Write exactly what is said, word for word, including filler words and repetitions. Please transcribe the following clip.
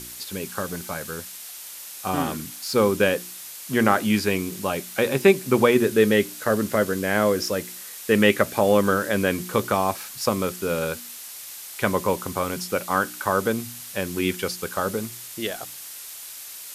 to make carbon fiber, um, mm. so that you're not using like I, I think the way that they make carbon fiber now is like they make a polymer and then cook off some of the chemical components that aren't carbon and leave just the carbon. Yeah.